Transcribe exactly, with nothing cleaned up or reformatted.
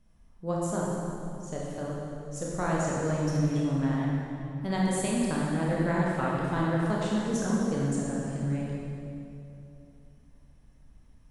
"What's up?" said Philip, surprised at William's unusual manner, and at the same time rather gratified to find a reflection of his own feelings about Kinraid.